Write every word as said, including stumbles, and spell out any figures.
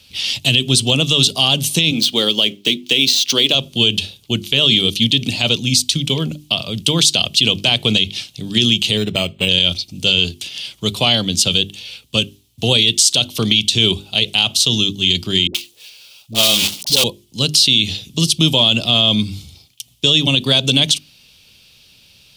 And it was one of those odd things where, like, they, they straight up would would fail you if you didn't have at least two door uh, door stops. You know, back when they, they really cared about uh, the requirements of it. But boy, it stuck for me too. I absolutely agree. Um, so let's see. Let's move on. Um, Bill, you want to grab the next?